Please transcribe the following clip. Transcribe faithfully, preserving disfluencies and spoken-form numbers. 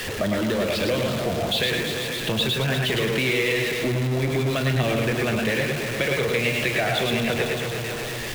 Español de Barcelona como sede. Entonces pues Ancelotti es un muy buen manejador de planteles, pero creo que en este caso, en esta